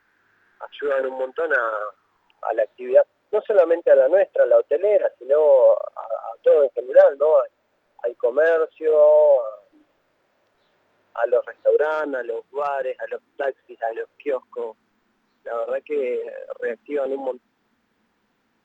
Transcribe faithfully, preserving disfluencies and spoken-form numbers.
ayudan un montón a, a la actividad, no solamente a la nuestra, a la hotelera, sino a, a todo en general, ¿no? Al comercio, a, a los restaurantes, a los bares, a los taxis, a los kioscos. La verdad que reactivan un montón.